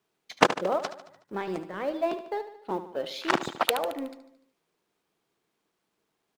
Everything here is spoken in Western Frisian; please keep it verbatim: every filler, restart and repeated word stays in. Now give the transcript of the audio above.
Drok mei in deilingte fan persiis fjouweren.